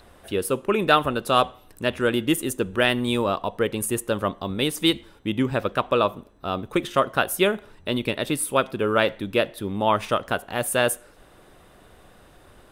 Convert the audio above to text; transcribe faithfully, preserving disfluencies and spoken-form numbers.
here. So pulling down from the top, naturally, this is the brand new uh, operating system from Amazfit. We do have a couple of um, quick shortcuts here, and you can actually swipe to the right to get to more shortcuts access.